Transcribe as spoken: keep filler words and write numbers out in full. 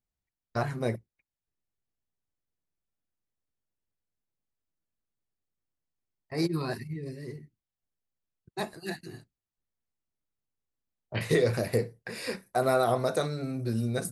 فاهمك. ايوه ايوه ايوه. لا لا. ايوه ايوه. انا أنا عامه بالناس